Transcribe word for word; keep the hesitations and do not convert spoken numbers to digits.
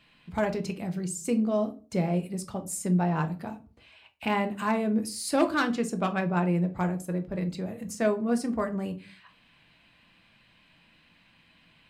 a product I take every single day. It is called Symbiotica. And I am so conscious about my body and the products that I put into it. And so most importantly,